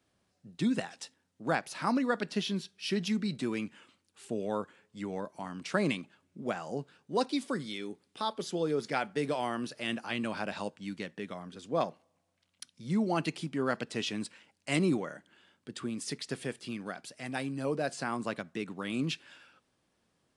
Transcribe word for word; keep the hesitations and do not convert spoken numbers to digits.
do that. Reps. How many repetitions should you be doing for your arm training? Well, lucky for you, Papa Swolio's got big arms, and I know how to help you get big arms as well. You want to keep your repetitions anywhere between six to fifteen reps. And I know that sounds like a big range,